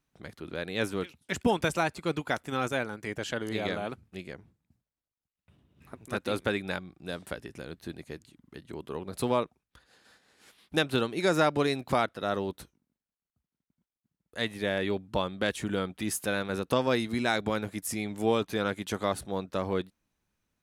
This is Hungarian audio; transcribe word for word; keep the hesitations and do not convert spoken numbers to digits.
meg tud verni. Ez volt... És pont ezt látjuk a Ducatinál az ellentétes előjellel. Igen, igen. Hát, Tehát az pedig nem, nem feltétlenül tűnik egy, egy jó dolognak. Szóval nem tudom, igazából én Quartararót egyre jobban becsülöm, tisztelem. Ez a tavalyi világbajnoki cím volt olyan, aki csak azt mondta, hogy